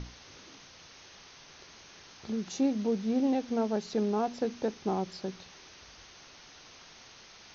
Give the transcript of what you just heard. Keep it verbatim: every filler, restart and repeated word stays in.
включить будильник на восемнадцать пятнадцать